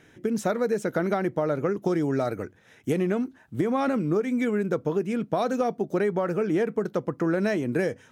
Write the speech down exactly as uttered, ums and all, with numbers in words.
பின் சர்வதேச கண்காணிப்பாளர்கள் கூறியுள்ளார்கள். எனினும் விமானம் நொறுங்கி விழுந்த பகுதியில் பாதுகாப்பு குறைபாடுகள் ஏற்படுத்தப்பட்டுள்ளன என்று